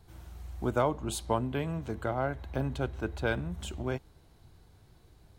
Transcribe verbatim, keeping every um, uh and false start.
Without responding, the guard entered the tent, where